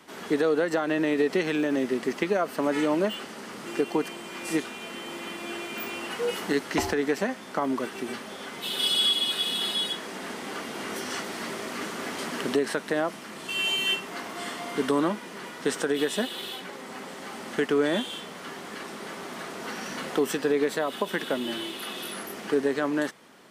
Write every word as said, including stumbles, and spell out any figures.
इधर उधर जाने नहीं देती, हिलने नहीं देती। ठीक है, आप समझ गए होंगे कि कुछ ये किस तरीके से काम करती है। तो देख सकते हैं आप ये दोनों किस तरीके से फिट हुए हैं। तो उसी तरीके से आपको फिट करने हैं। तो देखिए हमने